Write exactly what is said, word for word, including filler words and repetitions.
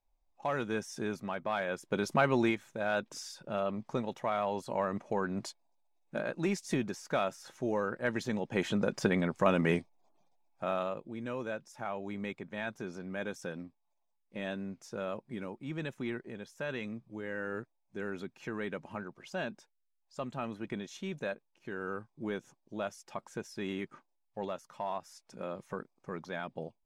part of this is my bias, but it's my belief that um, clinical trials are important, at least to discuss for every single patient that's sitting in front of me. Uh, we know that's how we make advances in medicine. And, uh, you know, even if we're in a setting where there's a cure rate of one hundred percent, sometimes we can achieve that cure with less toxicity or less cost, uh, for, for example.